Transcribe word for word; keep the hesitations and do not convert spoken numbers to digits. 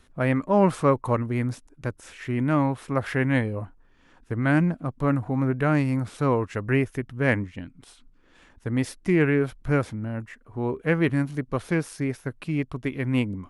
I am also convinced that she knows Lacheneur, the man upon whom the dying soldier breathed vengeance, the mysterious personage who evidently possesses the key to the enigma.